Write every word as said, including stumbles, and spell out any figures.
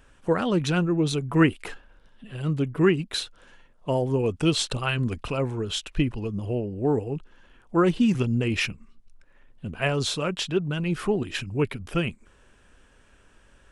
For Alexander was a Greek, and the Greeks, although at this time the cleverest people in the whole world, were a heathen nation, and as such did many foolish and wicked things.